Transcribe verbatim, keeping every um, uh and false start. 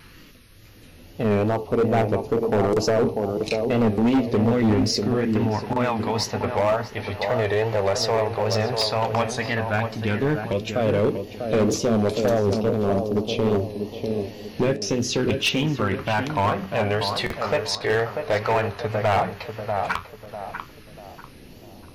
And I'll put it back to three quarters out. And I believe the more you screw it, the more oil goes to the bar. If we turn it in, the less oil goes in. So once I get it back together, I'll try it out and see how much oil is getting onto the chain. Let's insert a chain brake back on, and there's two clips here that go into the back.